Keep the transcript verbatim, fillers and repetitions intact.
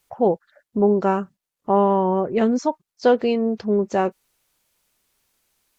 않고 뭔가 어 연속적인 동작